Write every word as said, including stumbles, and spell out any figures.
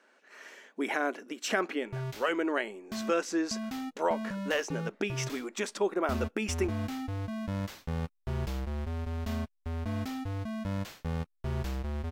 We had the champion, Roman Reigns, versus Brock Lesnar, the beast we were just talking about, the beasting...